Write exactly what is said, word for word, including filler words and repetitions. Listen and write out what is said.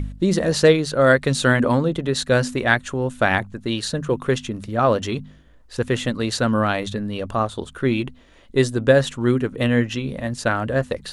These essays are concerned only to discuss the actual fact that the central Christian theology, sufficiently summarized in the Apostles' Creed, is the best root of energy and sound ethics.